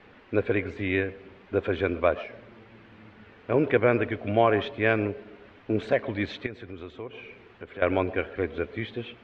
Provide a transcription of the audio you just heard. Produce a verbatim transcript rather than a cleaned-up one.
na freguesia da Fajã de Baixo. A única banda que comemora este ano um século de existência nos Açores, a Filharmónica Recreio dos Artistas,